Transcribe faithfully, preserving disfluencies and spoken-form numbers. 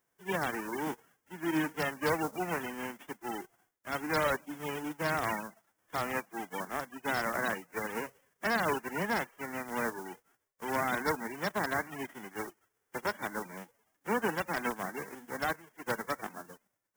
ဒီဟာတွေကိုဒီဗီဒီယိုပြန်ပြောဖို့ပုံမှန်လေးမျိုးဖြစ်ဖို့နောက်ပြီးတော့ဒီနေ့ဦးသားအောင်ဆောင်ရွက်ဖို့ပေါ့နော်အဓိကတော့အဲ့ဒါကြီးပြောတယ်အဲ့ဒါကိုသတင်းစာရှင်းလင်းပွဲကိုဟိုဟာလုပ်မယ်ဒီနေ့ကလာပြီးနေဖြစ်နေလို့တစ်ပတ်ခါလုပ်မယ်တို့တို့လက်ခံလုပ်ပါလေလာပြီးဖြစ်တော့တစ်ပတ်ခါမှလုပ်